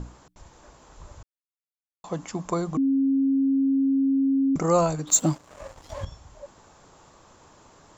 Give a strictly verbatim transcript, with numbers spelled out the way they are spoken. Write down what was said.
Хочу поиграть. Нравится.